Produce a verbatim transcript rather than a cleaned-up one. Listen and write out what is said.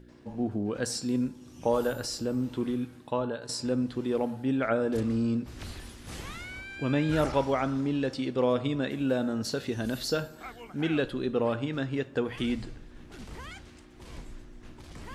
ربه أسلم قال أسلمت لل قال أسلمت لرب العالمين. ومن يرغب عن ملة إبراهيم إلا من سفه نفسه. ملة إبراهيم هي التوحيد.